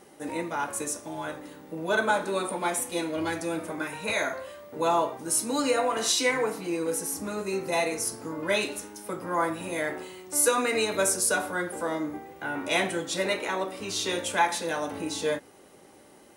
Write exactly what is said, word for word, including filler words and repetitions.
inboxes on what am I doing for my skin, what am I doing for my hair. Well, the smoothie I want to share with you is a smoothie that is great for growing hair. So many of us are suffering from um, androgenic alopecia, traction alopecia.